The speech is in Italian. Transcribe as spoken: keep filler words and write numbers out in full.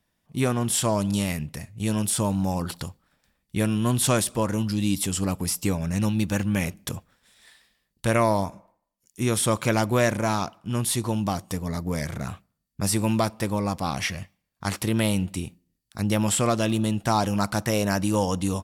Io non so niente, io non so molto. Io non so esporre un giudizio sulla questione, non mi permetto. Però io so che la guerra non si combatte con la guerra, ma si combatte con la pace. Altrimenti andiamo solo ad alimentare una catena di odio